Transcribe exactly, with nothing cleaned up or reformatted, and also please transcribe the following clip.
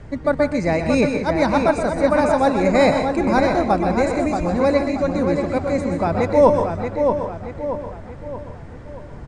Perfectly जाएगी। अब यहाँ पर सबसे बड़ा सवाल यह है कि भारत और बांग्लादेश के बीच होने वाले टी ट्वेंटी विश्व कप के इस मुकाबले को